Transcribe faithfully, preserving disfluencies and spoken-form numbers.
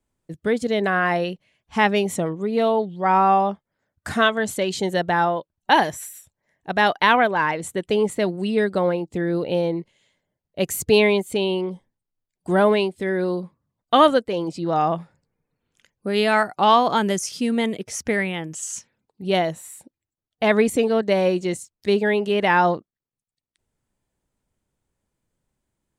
Bridget and I having some real raw conversations about us, about our lives, the things that we are going through and experiencing, growing through, all the things, you all. We are all on this human experience. Yes. Every single day, just figuring it out.